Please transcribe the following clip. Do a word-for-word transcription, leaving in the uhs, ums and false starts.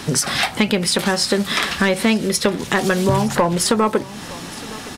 Thank you, Mister President. I thank Mister Edmund Wong for Mister Robert